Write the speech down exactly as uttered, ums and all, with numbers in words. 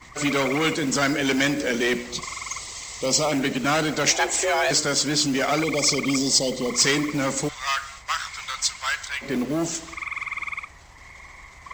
wiederholt in seinem Element erlebt. Dass er ein begnadeter Stadtführer ist, das wissen wir alle, dass er dieses seit Jahrzehnten hervorragend macht und dazu beiträgt, den Ruf